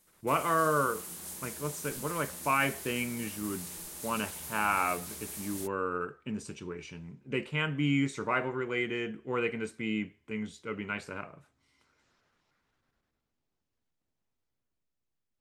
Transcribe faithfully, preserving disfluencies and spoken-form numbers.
What are, like, let's say, what are like five things you would want to have if you were in the situation? They can be survival related, or they can just be things that would be nice to have.